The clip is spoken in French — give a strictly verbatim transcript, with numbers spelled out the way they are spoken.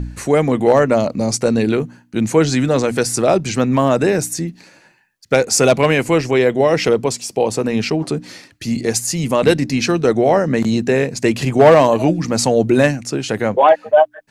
fois, moi, Gwar, dans, dans cette année-là. Puis une fois, je les ai vus dans un festival, puis je me demandais, esti, c'est la première fois que je voyais Gwar, je savais pas ce qui se passait dans les shows, tu sais. Puis, esti, il vendait des t-shirts de Gwar, mais il était, c'était écrit Gwar en rouge, mais son blanc, tu sais. J'étais comme... Ouais,